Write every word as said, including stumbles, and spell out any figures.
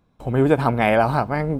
ผมไม่รู้จะทำไงแล้วค่ะแม่ง